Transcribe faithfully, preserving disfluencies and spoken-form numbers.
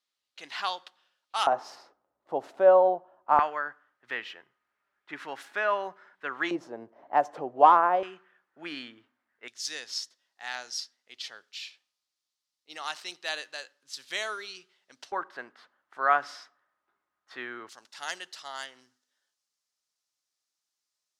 can help us fulfill our vision, to fulfill the reason as to why we exist as a church. You know, I think that, it, that it's very important for us to, from time to time,